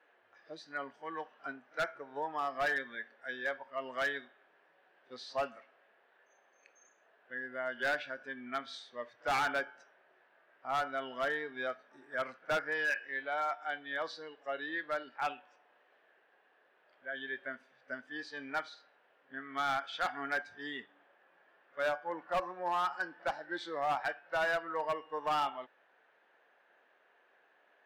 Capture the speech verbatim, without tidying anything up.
حسن الخلق أن تكظم غيظك، أن يبقى الغيظ في الصدر، فإذا جاشت النفس وافتعلت هذا الغيظ يرتفع إلى أن يصل قريب الحلق لأجل تنفيس النفس مما شحنت فيه، فيقول كظمها أن تحبسها حتى يبلغ الكظام.